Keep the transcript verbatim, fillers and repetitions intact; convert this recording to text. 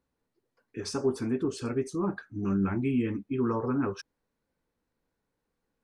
Ezagutzen ditu zerbitzuak non langileen hiru laurdena eusten.